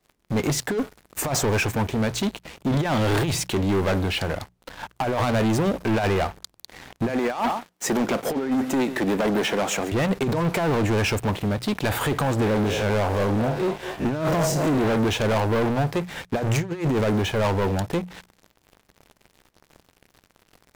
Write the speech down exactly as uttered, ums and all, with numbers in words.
Mais est-ce que, face au réchauffement climatique, il y a un risque lié aux vagues de chaleur? Alors analysons l'aléa. L'aléa, c'est donc la probabilité que des vagues de chaleur surviennent, et dans le cadre du réchauffement climatique, la fréquence des vagues de chaleur va augmenter, l'intensité des vagues de chaleur va augmenter, la durée des vagues de chaleur va augmenter.